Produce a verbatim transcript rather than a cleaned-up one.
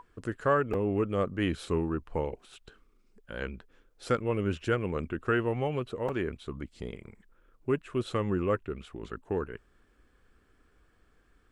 But the cardinal would not be so repulsed, and sent one of his gentlemen to crave a moment's audience of the king, which with some reluctance was accorded.